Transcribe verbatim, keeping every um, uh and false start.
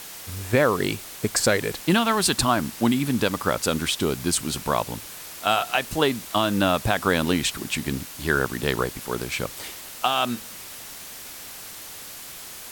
very excited. You know, there was a time when even Democrats understood this was a problem. Uh, I played on uh, Pat Gray Unleashed, which you can hear every day right before this show. Um,